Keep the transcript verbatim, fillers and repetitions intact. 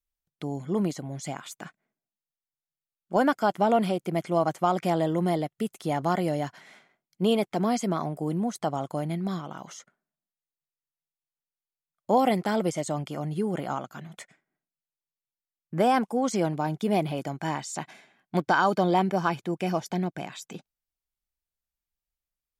erottuu lumisumun seasta. Voimakkaat valonheittimet luovat valkealle lumelle pitkiä varjoja, niin että maisema on kuin mustavalkoinen maalaus. Ooren talvisesonki on juuri alkanut. V M kuusi on vain kivenheiton päässä, mutta auton lämpö haihtuu kehosta nopeasti.